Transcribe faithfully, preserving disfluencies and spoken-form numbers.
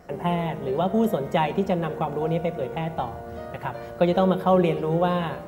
การแพทย์หรือว่าผู้สนใจที่จะนำความรู้นี้ไปเผยแพร่ต่อนะครับก็จะต้องมาเข้าเรียนรู้ว่า